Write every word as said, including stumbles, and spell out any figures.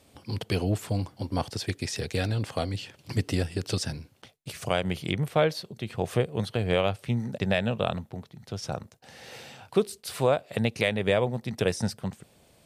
und Berufung und mache das wirklich sehr gerne und freue mich, mit dir hier zu sein. Ich freue mich ebenfalls und ich hoffe, unsere Hörer finden den einen oder anderen Punkt interessant. Kurz zuvor eine kleine Werbung und Interessenskonflikt.